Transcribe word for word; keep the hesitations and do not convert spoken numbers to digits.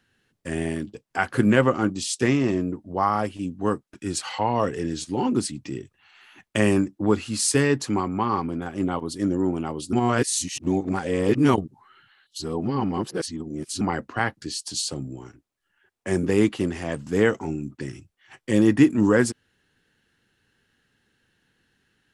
And I could never understand why he worked as hard and as long as he did. And what he said to my mom, and I, and I was in the room and I was, no. So, mom, I'm it's my practice to someone and they can have their own thing. And it didn't resonate.